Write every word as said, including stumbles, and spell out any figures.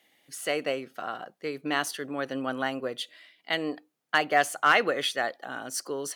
say they've uh, they've mastered more than one language. And I guess I wish that uh, schools